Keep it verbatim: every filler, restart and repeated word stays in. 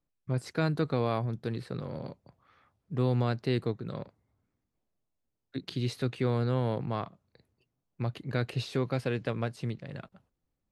バチカンとかは本当にその、ローマ帝国のキリスト教の、まあ、まあ、が結晶化された街みたいな。